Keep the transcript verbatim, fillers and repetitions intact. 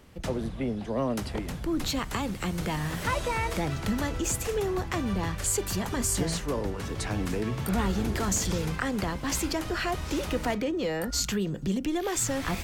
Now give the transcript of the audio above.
I was being drawn to you. Pujaan anda Hi, Ken. Dan teman istimewa anda setiap masa. This role was a tiny baby. Ryan Gosling. Anda pasti jatuh hati kepadanya. Stream bila-bila masa.